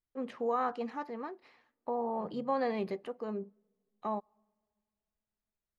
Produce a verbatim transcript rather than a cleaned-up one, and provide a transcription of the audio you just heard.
좀 좋아하긴 하지만, 어, 이번에는 이제 조금, 어,